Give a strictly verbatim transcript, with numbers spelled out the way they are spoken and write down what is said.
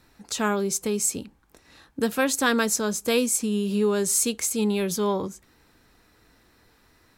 Charlie Stacy. The first time I saw Stacy, he was sixteen years old.